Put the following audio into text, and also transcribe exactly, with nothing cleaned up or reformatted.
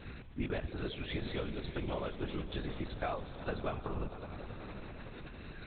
Diverses associacions espanyoles de jutges i fiscals es van pronunciar.